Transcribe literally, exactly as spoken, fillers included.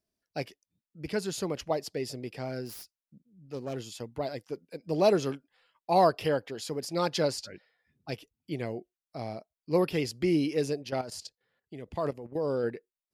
like, because there's so much white space and because the letters are so bright, like the, the letters are, are characters. So it's not just right. like, you know, uh, lowercase b isn't just, you know, part of a word.